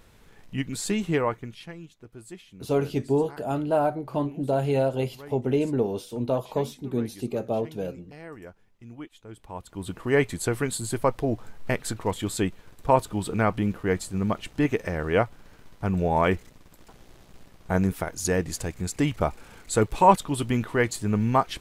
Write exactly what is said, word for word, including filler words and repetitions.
Solche Burganlagen konnten daher recht problemlos und auch kostengünstig erbaut werden. In which those particles are created. So for instance, if I pull X across, you'll see particles are now being created in a much bigger area, and Y, and in fact Z is taking us deeper. So particles are being created in a much